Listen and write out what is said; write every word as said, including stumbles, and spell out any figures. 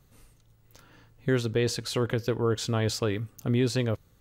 Here's a basic circuit that works nicely. I'm using a